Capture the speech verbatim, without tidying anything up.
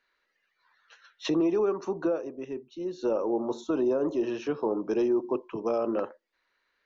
Siniriwe mvuga ibihe byiza uwo musore yangejejeho mbere y'uko tubana.